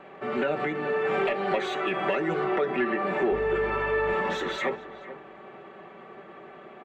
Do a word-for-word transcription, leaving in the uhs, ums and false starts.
Namin ang mas ibayong paglilingkod sa